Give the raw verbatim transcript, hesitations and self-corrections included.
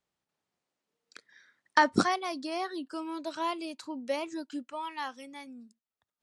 Après la guerre, il commandera les troupes belges occupant la Rhénanie.